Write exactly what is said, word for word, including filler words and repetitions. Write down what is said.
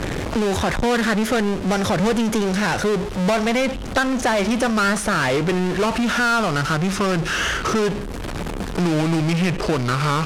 หนูขอโทษค่ะพี่เฟิร์นบอลขอโทษจริงๆค่ะคือบอลไม่ได้ตั้งใจที่จะมาสายเป็นรอบที่ห้าหรอกนะคะพี่เฟิร์นคือหนูหนูมีเหตุผลนะคะ